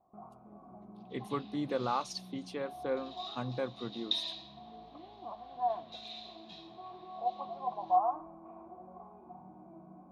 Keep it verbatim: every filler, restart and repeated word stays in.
It would be the last feature film Hunter produced.